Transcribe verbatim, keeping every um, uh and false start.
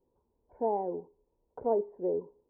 rhew, croesryw.